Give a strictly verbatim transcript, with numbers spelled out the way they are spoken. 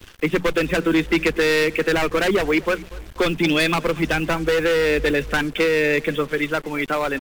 aquest potencial turístic que té, que té l'Alcora, i avui pues, continuem aprofitant també de, de l'estand que, que ens ofereix la Comunitat Valenciana.